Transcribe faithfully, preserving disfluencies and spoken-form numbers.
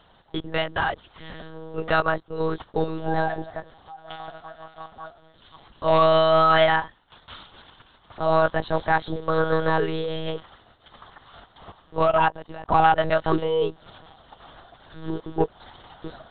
de verdade, nunca mais vou te contar. Olha, ó, tá chocado, mano, na lei. Vou lá, se eu tiver colada, meu também.